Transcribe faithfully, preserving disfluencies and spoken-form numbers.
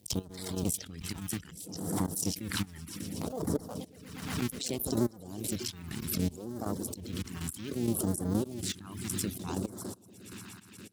Tedran ist heute unser Gast. Herzlich willkommen. Ich schätze mal, ganze Thema vom Wohnbau bis zur Digitalisierung, vom Sanierungsstau bis zur Frage